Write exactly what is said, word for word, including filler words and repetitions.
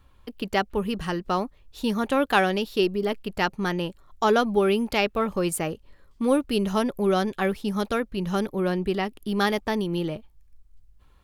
কিতাপ পঢ়ি ভাল পাওঁ সিহঁতৰ কাৰণে সেইবিলাক কিতাপ মানে অলপ বৰিং টাইপৰ হৈ যায় মোৰ পিন্ধন উৰণ আৰু সিহঁতৰ পিন্ধন উৰণবিলাক ইমান এটা নিমিলে